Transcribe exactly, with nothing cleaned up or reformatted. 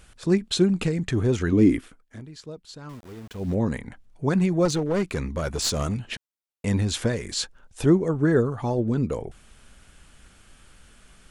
Sleep soon came to his relief, and he slept soundly until morning, when he was awakened by the sun in his face through a rear hall window.